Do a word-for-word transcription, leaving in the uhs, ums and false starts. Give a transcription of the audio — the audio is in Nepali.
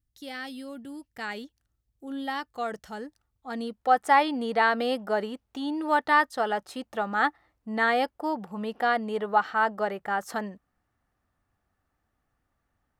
क्यायोडू काई, उल्लाकड्थल अनि पचाई निरामे गरी तिनवटा चलचित्रमा नायकको भूमिका निर्वाह गरेका छन्।